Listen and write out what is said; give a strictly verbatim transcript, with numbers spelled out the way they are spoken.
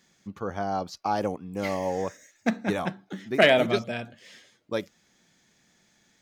perhaps. I don't know. You know, they, forgot about just, that. Like,